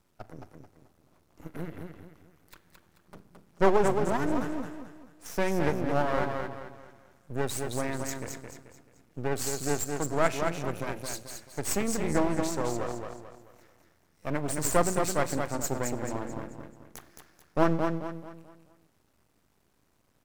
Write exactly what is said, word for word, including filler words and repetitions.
There was one thing that marred this landscape, this, this progression of events that seemed to be going so well. And it was the seventy-second Pennsylvania line. On